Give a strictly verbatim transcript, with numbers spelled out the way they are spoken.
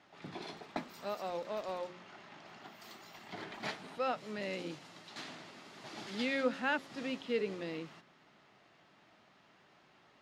Uh-oh, uh-oh. Fuck me. You have to be kidding me.